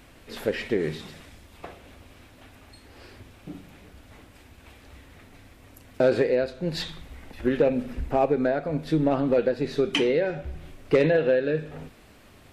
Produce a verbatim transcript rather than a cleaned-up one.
verstößt. Also erstens, ich will da ein paar Bemerkungen zu machen, weil das ist so der generelle